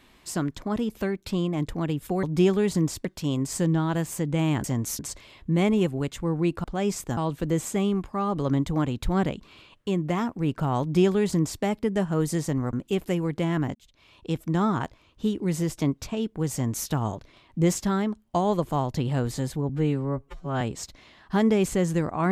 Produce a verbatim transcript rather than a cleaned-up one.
Some twenty thirteen and twenty-four dealers in thirteen Sonata sedans, many of which were recalled for the same problem in twenty twenty. In that recall, dealers inspected the hoses and removed if they were damaged. If not, heat-resistant tape was installed. This time, all the faulty hoses will be replaced. Hyundai says there are